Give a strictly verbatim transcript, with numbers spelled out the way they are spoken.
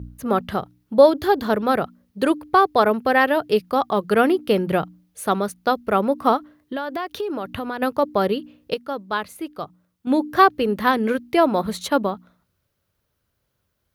ମଠ ବୌଦ୍ଧ ଧର୍ମର ଦ୍ରୁକ୍ପା ପରମ୍ପରାର ଏକ ଅଗ୍ରଣୀ କେନ୍ଦ୍ର। ସମସ୍ତ ପ୍ରମୁଖ ଲଦାଖୀ ମଠମାନଙ୍କ ପରି ଏକ ବାର୍ଷିକ ମୁଖା ପିନ୍ଧା ନୃତ୍ୟ ମହୋତ୍ସବ